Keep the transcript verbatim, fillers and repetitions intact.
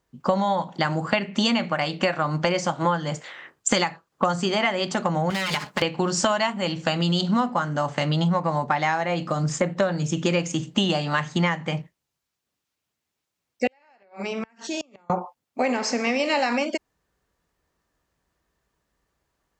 cómo la mujer tiene por ahí que romper esos moldes. Se la considera de hecho como una de las precursoras del feminismo, cuando feminismo como palabra y concepto ni siquiera existía, imagínate. Claro, me imagino. Bueno, se me viene a la mente